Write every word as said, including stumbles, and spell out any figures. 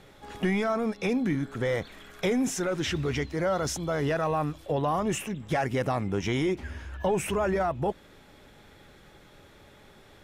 Dünyanın en büyük ve en sıra dışı böcekleri arasında yer alan olağanüstü gergedan böceği, Avustralya bok